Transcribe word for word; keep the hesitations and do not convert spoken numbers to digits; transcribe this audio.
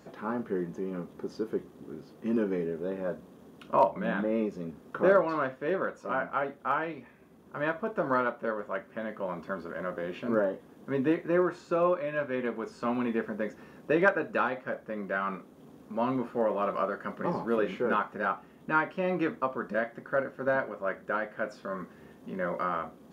time period. You know, Pacific was innovative. They had oh man amazing cars. They're one of my favorites. Yeah. I, I I I mean I put them right up there with like Pinnacle in terms of innovation. Right. I mean they they were so innovative with so many different things. They got the die cut thing down long before a lot of other companies oh, really sure. knocked it out. Now I can give Upper Deck the credit for that with like die cuts from you know uh,